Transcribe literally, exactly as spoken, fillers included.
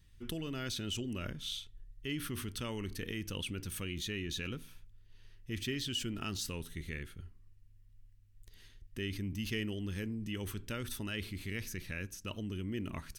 tollenaars en zondaars even vertrouwelijk te eten als met de Farizeeën zelf, heeft Jezus hun aanstoot gegeven. Tegen diegenen onder hen die overtuigd van eigen gerechtigheid de anderen minachten